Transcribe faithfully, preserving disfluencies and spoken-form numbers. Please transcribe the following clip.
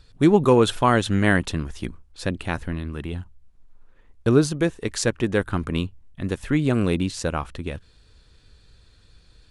"We will go as far as Meryton with you," said Catherine and Lydia. Elizabeth accepted their company, and the three young ladies set off together.